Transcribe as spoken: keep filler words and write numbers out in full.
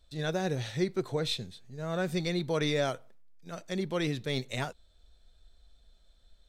you know, they had a heap of questions. You know, I don't think anybody out, you know, anybody who's been out